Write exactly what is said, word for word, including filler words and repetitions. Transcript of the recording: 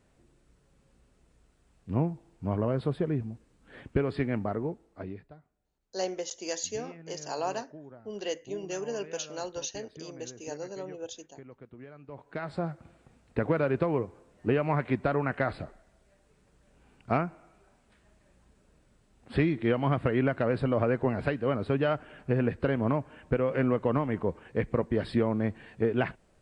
No, no hablava de socialismo. Però, sin embargo, ahí está. La investigació és alhora un dret i un deure del personal docent i investigador de la universitat. Que los que tuvieran dos casas, ¿te acuerdas, Aristóbulo? Le íbamos a quitar una casa. ¿Ah? Sí, que íbamos a freír la cabeza en los adecos en aceite. Bueno, eso ya es el extremo, ¿no? Pero en lo económico, expropiaciones, eh, las